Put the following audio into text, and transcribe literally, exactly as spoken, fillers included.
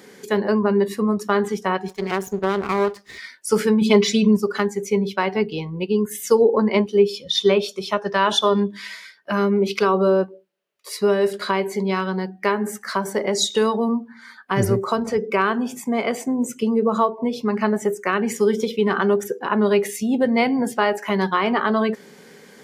Dann irgendwann mit fünfundzwanzig, da hatte ich den ersten Burnout, so für mich entschieden, so kann es jetzt hier nicht weitergehen. Mir ging es so unendlich schlecht. Ich hatte da schon, ähm, ich glaube, zwölf, dreizehn Jahre eine ganz krasse Essstörung. Also mhm. konnte gar nichts mehr essen. Es ging überhaupt nicht. Man kann das jetzt gar nicht so richtig wie eine Anorexie benennen. Es war jetzt keine reine Anorexie.